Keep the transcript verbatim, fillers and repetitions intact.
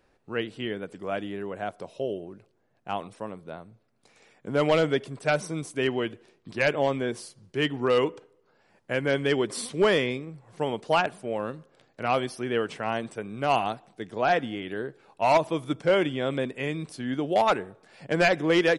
right here that the gladiator would have to hold out in front of them. And then one of the contestants, they would get on this big rope, and then they would swing from a platform, and obviously they were trying to knock the gladiator off of the podium and into the water. And that